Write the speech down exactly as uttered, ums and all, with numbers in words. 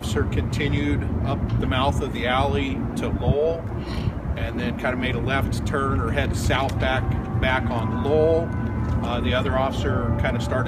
Officer continued up the mouth of the alley to Lowell, and then kind of made a left turn or head south back back on Lowell. Uh, the other officer kind of started